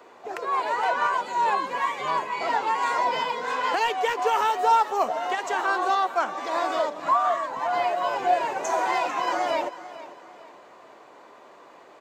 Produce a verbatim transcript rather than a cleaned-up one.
Hey, get your hands off her! Get your hands off her! Get your hands off her!